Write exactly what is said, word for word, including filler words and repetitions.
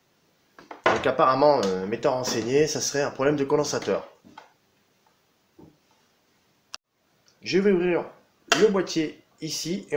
Donc apparemment, euh, m'étant renseigné, ça serait un problème de condensateur. Je vais ouvrir le boîtier ici. Et